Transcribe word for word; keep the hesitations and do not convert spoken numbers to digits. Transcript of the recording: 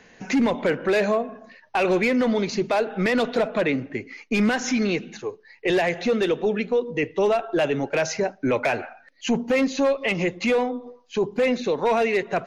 Sentimos perplejos al gobierno municipal menos transparente y más siniestro en la gestión de lo público de toda la democracia local. Suspenso en gestión, suspenso, roja directa